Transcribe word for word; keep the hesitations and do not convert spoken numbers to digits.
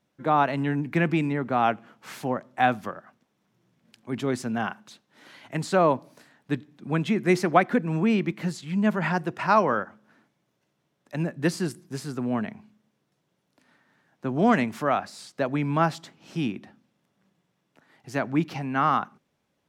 God, and you're going to be near God forever. Rejoice in that. And so the, when Jesus, they said, why couldn't we? Because you never had the power. And th- this is this is the warning. The warning for us that we must heed is that we cannot